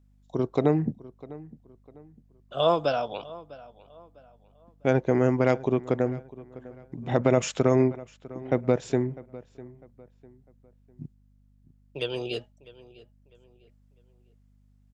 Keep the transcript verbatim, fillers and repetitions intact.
كرة قدم. اه بلعبهم. أنا كمان بلعب كرة قدم. بحب ألعب شطرنج. بحب أرسم. جميل جدا.